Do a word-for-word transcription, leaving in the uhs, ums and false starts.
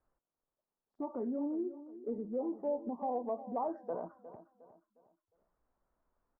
Sokke jûnen is it jongfolk nochal wat fluisterich.